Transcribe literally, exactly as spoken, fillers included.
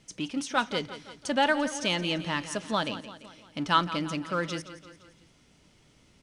be constructed to better withstand the impacts of flooding. And Tompkins encourages